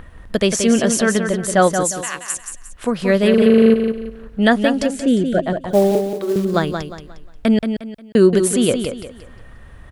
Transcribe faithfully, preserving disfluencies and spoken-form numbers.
but they soon asserted themselves as facts. For here they were, nothing to see but a cold blue light, and who but see it?